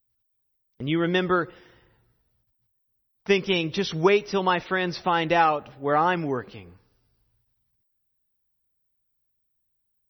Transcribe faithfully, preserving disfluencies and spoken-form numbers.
And you remember thinking, just wait till my friends find out where I'm working.